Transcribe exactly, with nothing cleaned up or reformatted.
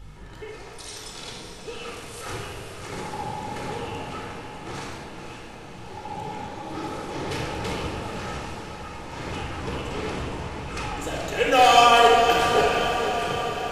Denied!